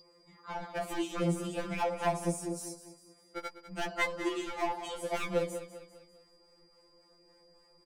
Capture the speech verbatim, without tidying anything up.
Efficiency and practices. The completing of these habits